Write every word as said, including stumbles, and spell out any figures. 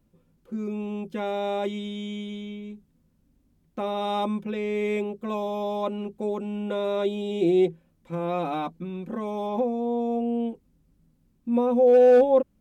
พึงใจตามเพลงกลอนกลในภาพพร้องมโห